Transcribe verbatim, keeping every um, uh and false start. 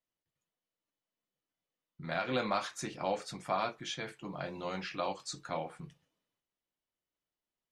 Merle macht sich auf zum Fahrradgeschäft, um einen neuen Schlauch zu kaufen.